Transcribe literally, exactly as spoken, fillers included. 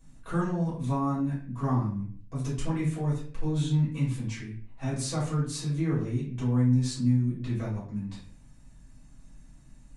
Colonel von Gramm of the twenty-fourth Posen Infantry had suffered severely during this new development.